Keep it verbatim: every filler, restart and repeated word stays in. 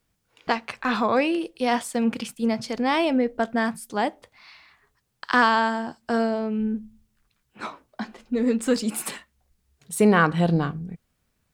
Tak ahoj, já jsem Kristýna Černá, je mi patnáct let a um, no a teď nevím, co říct. Jsi nádherná.